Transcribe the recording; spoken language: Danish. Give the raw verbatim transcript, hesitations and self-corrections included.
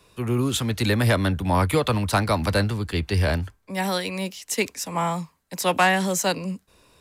du lød ud som et dilemma her, men du må have gjort dig nogle tanker om, hvordan du vil gribe det her an. Jeg havde egentlig ikke tænkt så meget. Jeg tror bare, jeg havde sådan